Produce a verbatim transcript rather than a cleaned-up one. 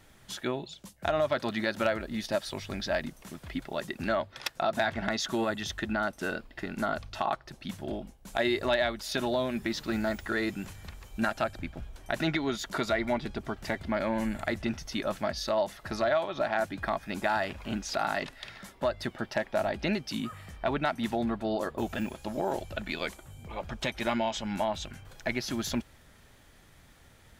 skills. I don't know if I told you guys, but I would, used to have social anxiety with people I didn't know. Uh, back in high school, I just could not uh, could not talk to people. I like I would sit alone basically in ninth grade and not talk to people. I think it was because I wanted to protect my own identity of myself, because I was a happy, confident guy inside. But to protect that identity, I would not be vulnerable or open with the world. I'd be like, oh, protected, I'm awesome, I'm awesome. I guess it was some